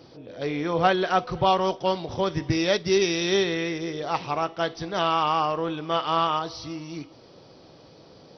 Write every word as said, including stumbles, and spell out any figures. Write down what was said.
أيها الأكبر قم خذ بيدي أحرقت نار المآسي.